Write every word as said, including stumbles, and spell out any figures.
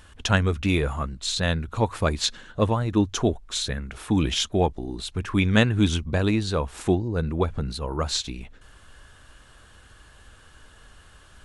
a time of deer hunts and cockfights, of idle talks and foolish squabbles between men whose bellies are full and weapons are rusty.